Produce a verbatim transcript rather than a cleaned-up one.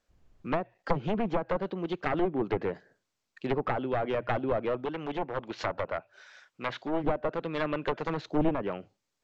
मैं कहीं भी जाता था तो मुझे कालू ही बोलते थे कि देखो कालू आ गया, कालू आ गया, और बोले मुझे बहुत गुस्सा आता था। मैं स्कूल जाता था तो मेरा मन करता था मैं स्कूल ही ना जाऊं।